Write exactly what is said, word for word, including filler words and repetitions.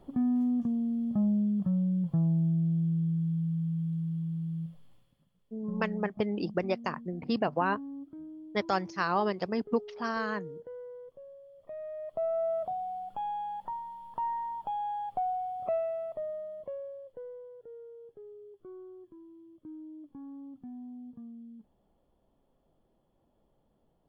มันมันเป็นอีกบรรยากาศหนึ่งที่แบบว่าในตอนเช้ามันจะไม่พลุกพล่าน